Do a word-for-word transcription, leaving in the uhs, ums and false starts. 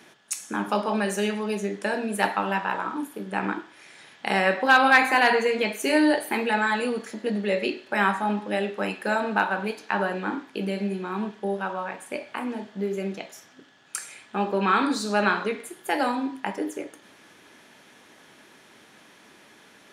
dans le fond, pour mesurer vos résultats, mis à part la balance, évidemment. Euh, pour avoir accès à la deuxième capsule, simplement aller au w w w point en forme pour elle point com barre oblique abonnement et devenez membre pour avoir accès à notre deuxième capsule. Donc, au membre, je vous vois dans deux petites secondes. À tout de suite!